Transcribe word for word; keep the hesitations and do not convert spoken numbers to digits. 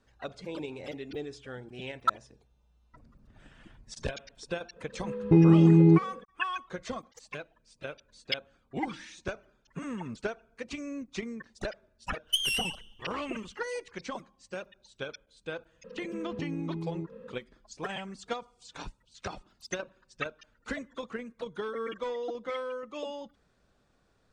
obtaining and administering the antacid. Step, step, ka-chunk, vroom, ka-chunk, step, step, step, whoosh, step, hmm, step, ka-ching, ching, step, step, ka-chunk, vroom, screech, ka-chunk, step, step, step, jingle, jingle, clunk, click, slam, scuff, scuff, scuff, step, step, crinkle, crinkle, gurgle, gurgle.